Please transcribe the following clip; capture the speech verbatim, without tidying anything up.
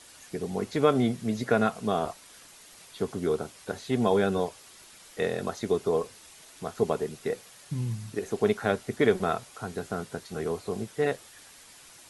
ですけども、一番み身近な、まあ、職業だったし、まあ、親の、えーまあ、仕事を、まあ、そばで見て、うん、でそこに通ってくる、まあ、患者さんたちの様子を見て、